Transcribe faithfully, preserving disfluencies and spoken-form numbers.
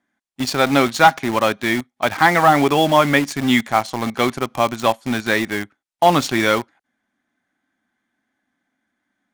He said I'd know exactly what I'd do. I'd hang around with all my mates in Newcastle and go to the pub as often as they do. Honestly though,